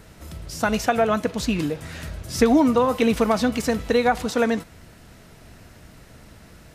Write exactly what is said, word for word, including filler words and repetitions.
sana y salva lo antes posible. Segundo, que la información que se entrega fue solamente